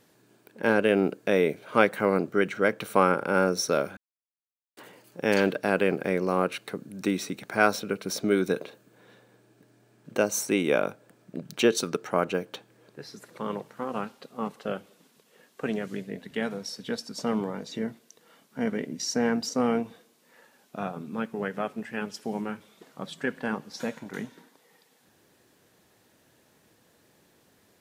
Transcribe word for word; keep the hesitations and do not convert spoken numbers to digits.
add in a high current bridge rectifier as uh, and add in a large D C capacitor to smooth it. That's the uh, gist of the project. This is the final product after putting everything together. So just to summarize here, I have a Samsung um, microwave oven transformer. I've stripped out the secondary.